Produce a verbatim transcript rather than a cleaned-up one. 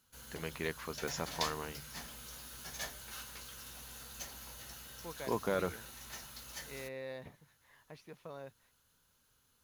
Também queria que fosse dessa forma aí. Pô, cara. Pô, cara. É... Acho que eu ia falar...